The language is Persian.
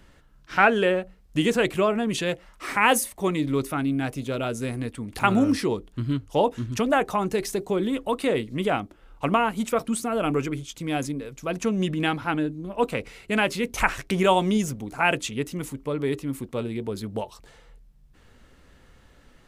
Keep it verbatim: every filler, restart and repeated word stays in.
حل دیگه تکرار نمیشه، حذف کنید لطفاً این نتیجه رو از ذهنتون، تموم شد. خب چون در کانتکست کلی اوکی میگم، حالا من هیچ وقت دوست ندارم راجع به هیچ تیمی از این، ولی چون میبینم همه اوکی یه نتیجه تحقیرآمیز بود، هرچی یه تیم فوتبال به یه تیم فوتبال دیگه بازی و باخت.